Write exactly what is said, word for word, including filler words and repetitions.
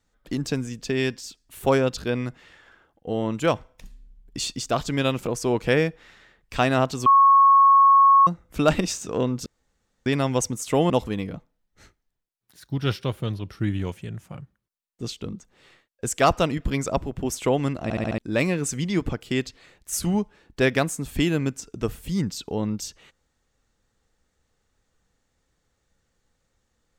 Intensität, Feuer drin. Und ja, ich, ich dachte mir dann auch so, okay, keiner hatte so vielleicht und sehen haben was mit Strowman, noch weniger. Das ist guter Stoff für unsere Preview auf jeden Fall. Das stimmt. Es gab dann übrigens, apropos Strowman, ein, ein längeres Videopaket zu der ganzen Fehde mit The Fiend. Und